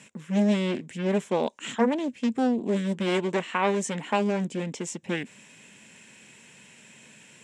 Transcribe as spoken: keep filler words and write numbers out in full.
Really beautiful. How many people will you be able to house, and how long do you anticipate